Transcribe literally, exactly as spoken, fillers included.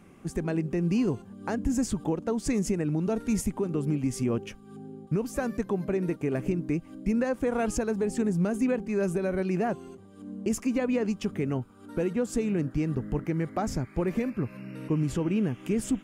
este malentendido antes de su corta ausencia en el mundo artístico en dos mil dieciocho. No obstante, comprende que la gente tiende a aferrarse a las versiones más divertidas de la realidad. Es que ya había dicho que no, pero yo sé y lo entiendo, porque me pasa, por ejemplo, con mi sobrina, que es súper